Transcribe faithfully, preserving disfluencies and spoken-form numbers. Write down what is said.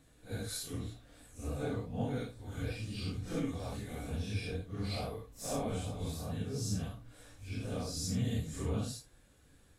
Ekstrud. Dlatego mogę określić, że tylko takie krawędzie się ruszały. Cała reszta pozostanie bez zmian. Jeśli teraz zmienię influence,